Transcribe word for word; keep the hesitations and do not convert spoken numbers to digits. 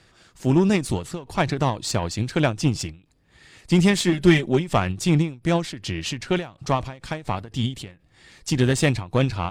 辅路内左侧快车道小型车辆进行。今天是对违反禁令标示指示车辆抓拍开罚的第一天。记者在现场观察，